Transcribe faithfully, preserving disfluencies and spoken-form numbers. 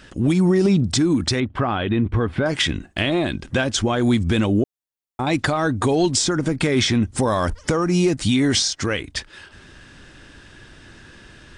We really do take pride in perfection, and that's why we've been awarded I C A R Gold certification for our thirtieth year straight.